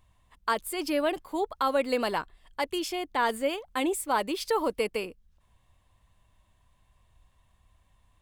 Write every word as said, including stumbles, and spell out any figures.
आजचे जेवण खूप आवडले मला. अतिशय ताजे आणि स्वादिष्ट होते ते.